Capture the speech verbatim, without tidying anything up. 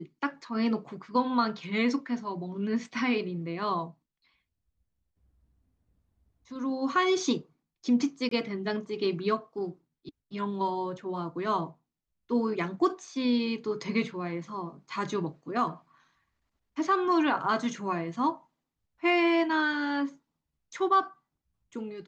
딱 정해 놓고 그것만 계속해서 먹는 스타일인데요. 주로 한식, 김치찌개, 된장찌개, 미역국 이 이런 거 좋아하고요. 또 양꼬치도 되게 좋아해서 자주 먹고요. 해산물을 아주 좋아해서 회나 초밥 종류도